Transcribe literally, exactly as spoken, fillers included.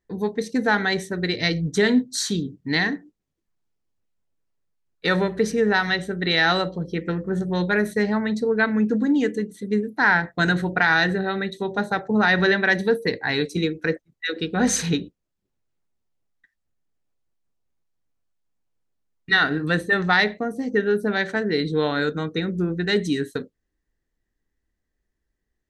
Eu vou pesquisar mais sobre. É Jiangxi, né? Eu vou pesquisar mais sobre ela, porque pelo que você falou, parece ser realmente um lugar muito bonito de se visitar. Quando eu for para a Ásia, eu realmente vou passar por lá e vou lembrar de você. Aí eu te ligo para te dizer o que que eu achei. Não, você vai, com certeza você vai fazer, João. Eu não tenho dúvida disso.